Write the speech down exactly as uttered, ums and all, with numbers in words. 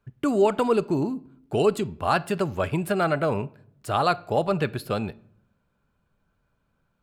జట్టు ఓటములకు కోచ్ బాధ్యత వహించననడం చాలా కోపం తెప్పిస్తోంది.